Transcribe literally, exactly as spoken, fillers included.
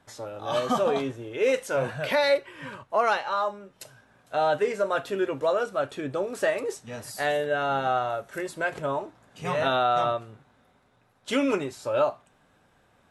It's so easy. It's okay. All right. Um, uh, these are my two little brothers, my two 동생s. Yes. And uh, Prince Mac 형. 형. Um, 질문 있어요.